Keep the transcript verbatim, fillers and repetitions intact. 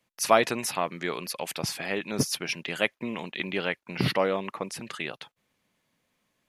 Zweitens haben wir uns auf das Verhältnis zwischen direkten und indirekten Steuern konzentriert.